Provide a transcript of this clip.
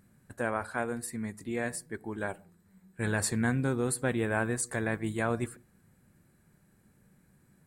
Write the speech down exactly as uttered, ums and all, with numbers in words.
Ha trabajado en simetría especular, relacionando dos variedades escala Villau diferentes.